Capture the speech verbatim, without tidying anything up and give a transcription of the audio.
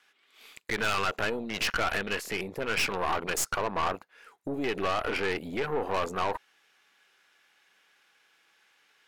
Generálna tajomníčka Amnesty International Agnes Callamard uviedla, že jeho hlas na